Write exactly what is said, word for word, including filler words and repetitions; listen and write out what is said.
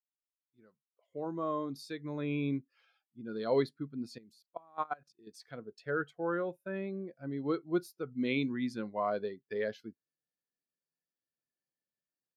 you know, hormone signaling. You know, they always poop in the same spot. It's kind of a territorial thing. I mean, what what's the main reason why they, they actually...